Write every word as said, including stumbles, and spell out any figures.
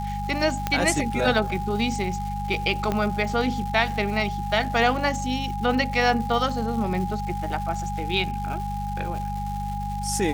Tienes, tiene ah, sí, sentido claro. lo que tú dices, que eh, como empezó digital, termina digital, pero aún así, ¿dónde quedan todos esos momentos que te la pasaste bien, ¿no? Pero bueno. Sí.